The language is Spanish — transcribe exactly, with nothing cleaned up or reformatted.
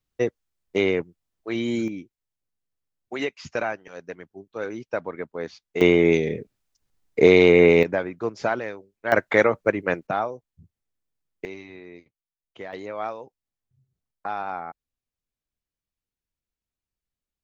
eh, muy, muy extraño desde mi punto de vista, porque pues eh, eh, David González, un arquero experimentado, eh, que ha llevado a